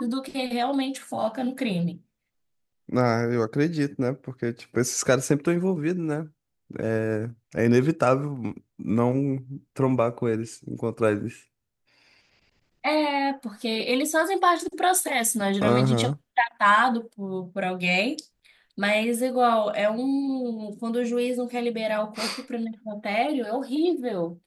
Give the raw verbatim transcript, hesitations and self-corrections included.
do que realmente foca no crime. Ah, eu acredito, né? Porque, tipo, esses caras sempre estão envolvidos, né? É, é inevitável não trombar com eles, encontrar eles. É, porque eles fazem parte do processo, né? Geralmente a gente é Aham. contratado por, por alguém, mas igual, é um. Quando o juiz não quer liberar o corpo para o necrotério, é horrível.